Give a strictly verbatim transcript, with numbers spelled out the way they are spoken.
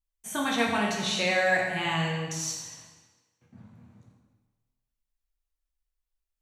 So much I wanted to share, and